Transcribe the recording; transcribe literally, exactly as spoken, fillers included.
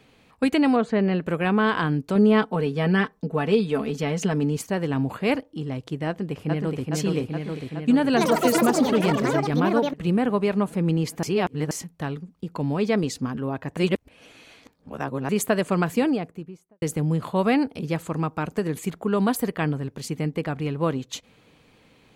Hoy tenemos en el programa a Antonia Orellana Guarello. Ella es la ministra de la Mujer y la Equidad de Género de Chile y una de las voces más influyentes del llamado primer gobierno feminista, tal y como ella misma lo ha catalogado. Pedagogista de formación y activista desde muy joven, ella forma parte del círculo más cercano del presidente Gabriel Boric.